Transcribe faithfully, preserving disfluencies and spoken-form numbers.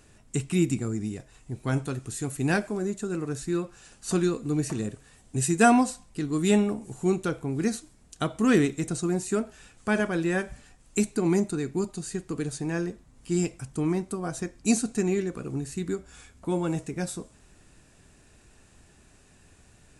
es crítica hoy día en cuanto a la disposición final, como he dicho, de los residuos sólidos domiciliarios. Necesitamos que el gobierno, junto al Congreso, apruebe esta subvención para paliar este aumento de costos, ¿cierto?, operacionales que hasta el momento va a ser insostenible para municipios como en este caso